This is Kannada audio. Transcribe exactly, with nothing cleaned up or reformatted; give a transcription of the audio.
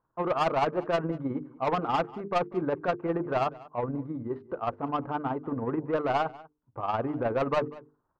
ಅವರು ಆ ರಾಜಕಾರಣಿಗೆ ಅವನ್ ಆಸ್ತಿ ಪಾಸ್ತಿ ಲೆಕ್ಕ ಕೇಳಿದ್ರ ಅವನಿಗೆ ಎಷ್ಟು ಅಸಮಾಧಾನ ಆಯ್ತು ನೋಡಿದ್ಯಲ್ಲ. ಭಾರಿ ದಗಲ್ಬಾಜ್.